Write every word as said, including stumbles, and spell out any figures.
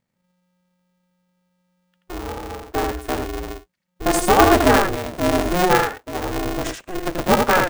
بس واضح يعني إن هي يعني مش بتتوقع